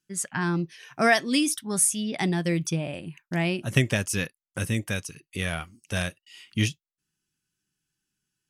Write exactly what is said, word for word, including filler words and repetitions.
um, or at least we'll see another day, right? I think that's it. I think that's it. Yeah, that you